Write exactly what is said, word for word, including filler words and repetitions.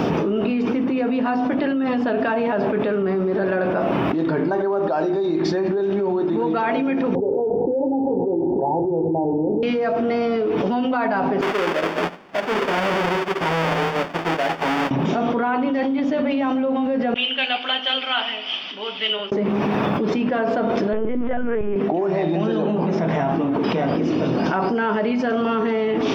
उनकी स्थिति अभी हॉस्पिटल में है, सरकारी हॉस्पिटल में है मेरा लड़का। ये घटना के बाद गाड़ी का एक्सीडेंट भी हो गई थी, वो गाड़ी में ठुक गई। ये अपने होमगार्ड ऑफिस पे अब पुरानी रंजिश से भैया हम लोगों के जमीन का लफड़ा चल रहा है बहुत दिनों से, उसी का सब रंजिश चल रही है। कौन है, कौन लोगों के साथ है आप लोगों को, क्या किस पर? अपना हरी शर्मा है,